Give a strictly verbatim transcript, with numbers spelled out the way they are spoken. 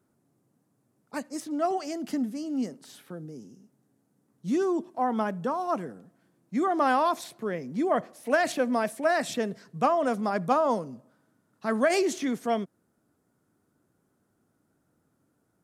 I, it's no inconvenience for me. You are my daughter. You are my offspring. You are flesh of my flesh and bone of my bone. I raised you from